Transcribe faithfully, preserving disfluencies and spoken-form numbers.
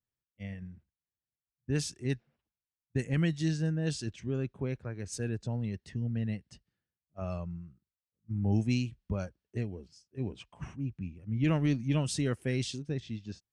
And this, it, the images in this, it's really quick. Like I said, it's only a two minute um, movie, but it was, it was creepy. I mean, you don't really, you don't see her face. She looks like she's just